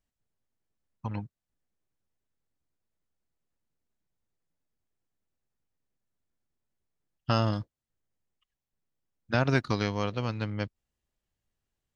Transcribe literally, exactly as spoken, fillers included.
Onu ha nerede kalıyor bu arada? Ben de map